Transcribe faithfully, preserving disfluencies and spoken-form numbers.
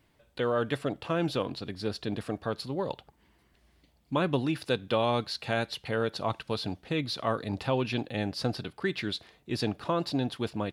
there are different time zones that exist in different parts of the world. My belief that dogs, cats, parrots, octopus, and pigs are intelligent and sensitive creatures is in consonance with my